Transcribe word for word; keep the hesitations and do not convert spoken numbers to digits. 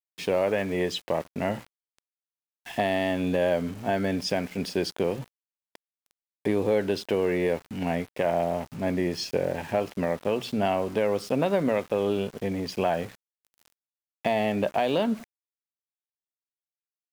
Shad and his partner, and um, I'm in San Francisco. You heard the story of Mike uh, and his uh, health miracles. Now, there was another miracle in his life, and I learned